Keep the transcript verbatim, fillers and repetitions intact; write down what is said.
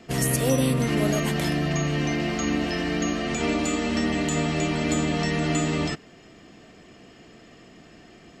精霊の物語。